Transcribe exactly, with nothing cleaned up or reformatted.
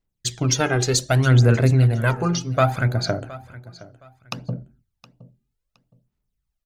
Expulsar als espanyols del Regne de Nàpols va fracassar.